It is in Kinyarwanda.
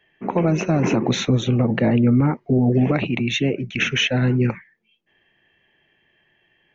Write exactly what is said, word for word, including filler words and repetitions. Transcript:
ko bazaza gusuzuma bwa nyuma uwo wubahirije igishushanyo